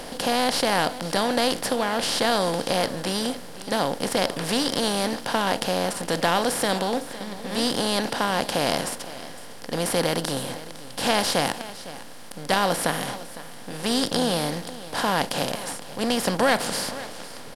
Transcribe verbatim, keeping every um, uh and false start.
Cash out, donate to our show at the, no, it's at V N Podcast, the dollar symbol, mm-hmm. V N Podcast. Let me say that again. Cash out, dollar sign, V N Podcast. We need some breakfast.